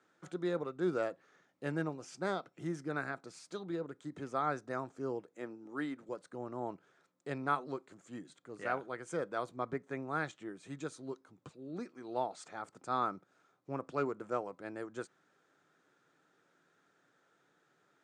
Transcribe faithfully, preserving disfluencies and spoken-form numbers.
have to be able to do that. And then on the snap, he's going to have to still be able to keep his eyes downfield and read what's going on and not look confused. Because, yeah. like I said, that was my big thing last year is he just looked completely lost half the time when a play would develop. And they would just